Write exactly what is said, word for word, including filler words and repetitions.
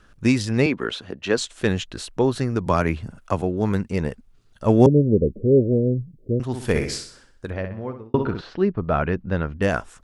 These neighbors had just finished disposing the body of a woman in it, a woman with a careworn, gentle face that had more the look of sleep about it than of death.